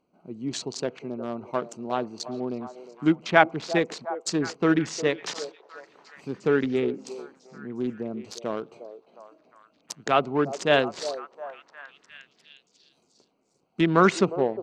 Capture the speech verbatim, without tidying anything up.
a useful section in our own hearts and lives this morning. Luke chapter six, verses thirty-six to thirty-eight. Let me read them to start. God's word says, "Be merciful